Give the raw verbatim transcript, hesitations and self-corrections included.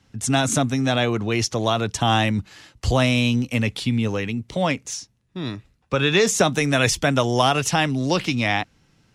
It's not something that I would waste a lot of time playing and accumulating points. Hmm. But it is something that I spend a lot of time looking at